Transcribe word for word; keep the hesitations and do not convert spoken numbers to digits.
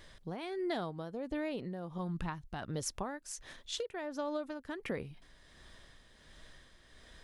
Land no, Mother, there ain't no home path about Miss Parks. She drives all over the country.